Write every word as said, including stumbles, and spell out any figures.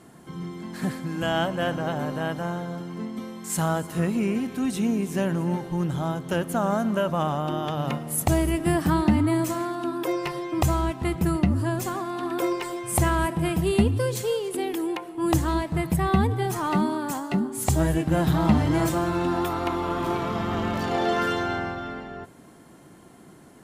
ला ला ला ला ला साथ ही तुझी जणू पुन्हात चांदवा स्वर्ग हा नवा वाट तू हवा साथ ही तुझी जणू पुन्हात चांदवा स्वर्ग हा नवा।